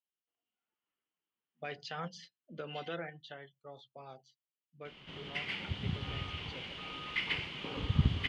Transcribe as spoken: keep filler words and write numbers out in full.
By chance, the mother and child cross paths but do not recognize each other.